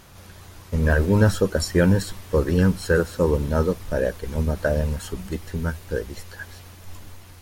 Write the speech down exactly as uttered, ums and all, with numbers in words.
En algunas ocasiones podían ser sobornados para que no mataran a sus víctimas previstas.